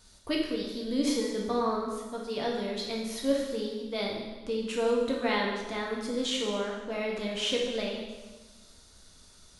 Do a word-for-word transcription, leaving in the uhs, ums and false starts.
Quickly he loosened the bonds of the others, and swiftly then they drove the rams down to the shore where their ship lay.